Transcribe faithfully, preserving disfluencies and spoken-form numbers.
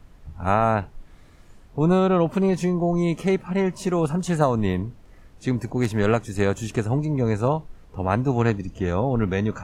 아, 오늘은 오프닝의 주인공이 케이 팔일칠오 삼칠사오님. 지금 듣고 계시면 연락주세요. 주식회사 홍진경에서 더 만두 보내드릴게요. 오늘 메뉴